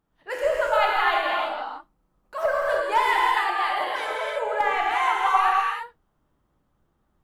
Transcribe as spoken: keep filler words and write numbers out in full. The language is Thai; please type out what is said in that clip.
แล้วฉันสบายใจเหรอก็รู้สึกแย่ขนาดไหนแล้วทำไมไม่ดูแลแม่วะ